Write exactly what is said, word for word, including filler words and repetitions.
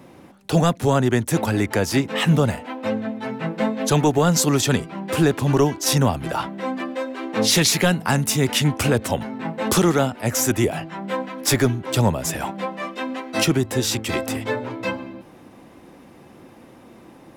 통합 보안 이벤트 관리까지 한 번에 정보보안 솔루션이 플랫폼으로 진화합니다. 실시간 안티-해킹 플랫폼 프루라 엑스디알 지금 경험하세요. 큐비트 시큐리티.